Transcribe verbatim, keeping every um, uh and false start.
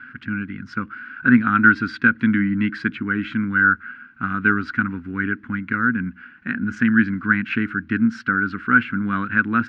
opportunity. And so I think Anders has stepped into a unique situation where uh, there was kind of a void at point guard, and, and the same reason Grant Schaefer didn't start as a freshman, while it had less